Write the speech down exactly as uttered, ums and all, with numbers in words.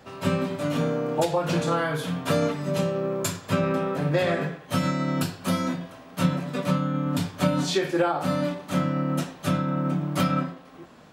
a whole bunch of times, and then shift it up.